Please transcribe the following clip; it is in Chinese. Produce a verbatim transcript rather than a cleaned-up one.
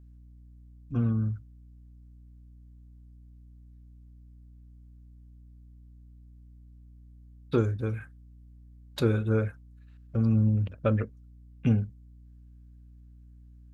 嗯。对对对对，嗯，反正嗯。